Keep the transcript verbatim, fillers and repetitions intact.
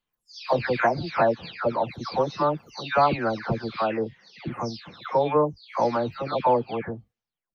Aus der gleichen Zeit stammen auch die Cosmos- und Damian-Kathedrale, die von Scover Baumeister erbaut wurde.